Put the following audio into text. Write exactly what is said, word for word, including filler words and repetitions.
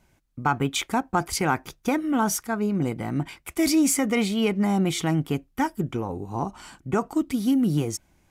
Babička patřila k těm laskavým lidem, kteří se drží jedné myšlenky tak dlouho, dokud jim ji